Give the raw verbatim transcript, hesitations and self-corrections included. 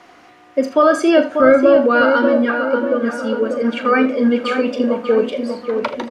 His policy of pro-war war armament diplomacy was enshrined in the Treaty of Bourges.